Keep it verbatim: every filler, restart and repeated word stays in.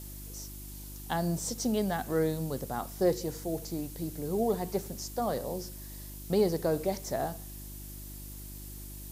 And sitting in that room with about thirty or forty people who all had different styles, me as a go-getter,